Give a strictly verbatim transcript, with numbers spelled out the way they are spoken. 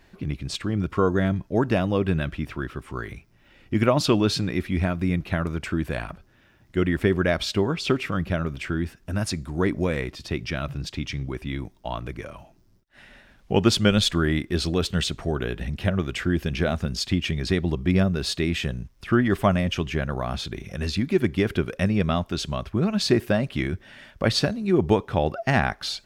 and you can stream the program or download an M P three for free. You could also listen if you have the Encounter the Truth app. Go to your favorite app store, search for Encounter the Truth, and that's a great way to take Jonathan's teaching with you on the go. Well, this ministry is listener-supported. Encounter the Truth and Jonathan's teaching is able to be on this station through your financial generosity. And as you give a gift of any amount this month, we want to say thank you by sending you a book called Acts,